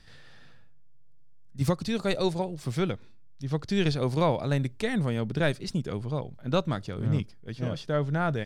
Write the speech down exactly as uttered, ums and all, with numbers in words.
Die vacature kan je overal vervullen. Die vacature is overal. Alleen de kern van jouw bedrijf is niet overal. En dat maakt jou ja. uniek. Weet je wel? Ja. Als je daarover nadenkt.